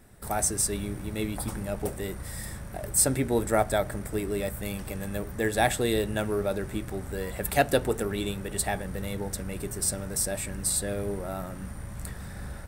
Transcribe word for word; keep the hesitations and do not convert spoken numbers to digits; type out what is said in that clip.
classes, so you, you may be keeping up with it. Uh, some people have dropped out completely, I think, and then the, there's actually a number of other people that have kept up with the reading but just haven't been able to make it to some of the sessions. So um,